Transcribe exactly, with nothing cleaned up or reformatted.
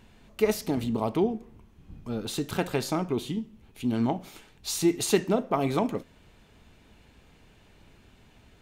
Qu'est-ce qu'un vibrato? euh, C'est très très simple aussi, finalement. C'est cette note, par exemple,